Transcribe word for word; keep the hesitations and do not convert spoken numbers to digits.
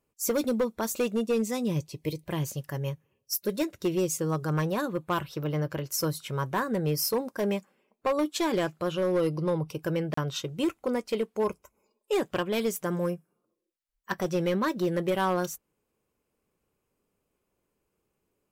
Сегодня был последний день занятий перед праздниками. Студентки весело гомоня выпархивали на крыльцо с чемоданами и сумками, получали от пожилой гномки-комендантши бирку на телепорт и отправлялись домой. Академия магии набирала